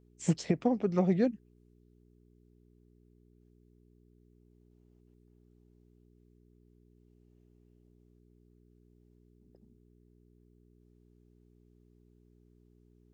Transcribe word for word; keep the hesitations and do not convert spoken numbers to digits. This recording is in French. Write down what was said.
foutrais pas un peu de leur gueule?